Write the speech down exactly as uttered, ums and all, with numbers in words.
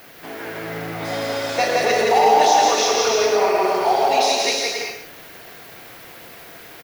With all this worship going on, with all these things